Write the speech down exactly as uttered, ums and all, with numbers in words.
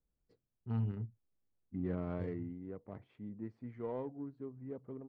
Uhum. E É. aí, a partir desses jogos, eu vi a programação